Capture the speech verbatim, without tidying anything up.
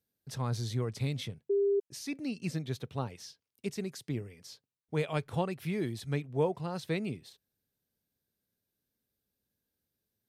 entices your attention. Sydney isn't just a place, it's an experience where iconic views meet world-class venues.